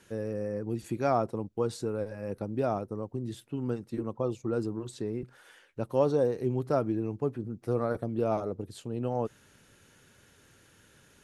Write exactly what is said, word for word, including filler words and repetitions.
eh, modificata, non può essere cambiata, no? Quindi se tu metti una cosa su ledger blockchain, la cosa è, è immutabile, non puoi più tornare a cambiarla perché ci sono i nodi.